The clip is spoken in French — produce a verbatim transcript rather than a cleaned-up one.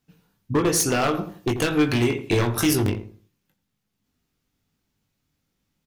Boleslav est aveuglé et emprisonné.